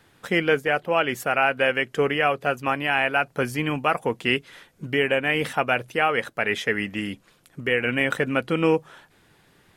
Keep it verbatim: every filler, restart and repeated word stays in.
خې له زیاتوالي سره د وکټوريا او تازمانیا ایالت په ځینو برخو کې بیړنۍ خبرتیاوې خبرې شوې دي. بیړنۍ خدماتونو